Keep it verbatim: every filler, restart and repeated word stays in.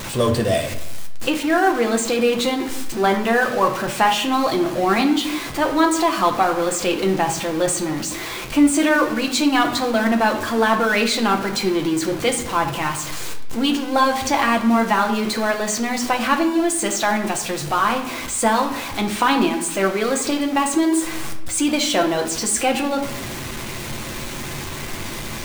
Flow today. If you're a real estate agent, lender, or professional in Orange that wants to help our real estate investor listeners, consider reaching out to learn about collaboration opportunities with this podcast. We'd love to add more value to our listeners by having you assist our investors buy, sell, and finance their real estate investments. See the show notes to schedule a